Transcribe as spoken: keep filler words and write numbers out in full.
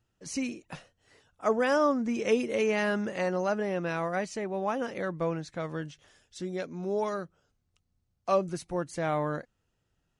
See, around the eight a.m. and eleven a.m. hour, I say, well, why not air bonus coverage so you get more of the sports hour?